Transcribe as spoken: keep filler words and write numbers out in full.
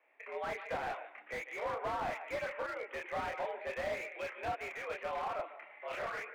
Lifestyle. Take your ride. Get approved to drive home today with nothing due until autumn. But hurry.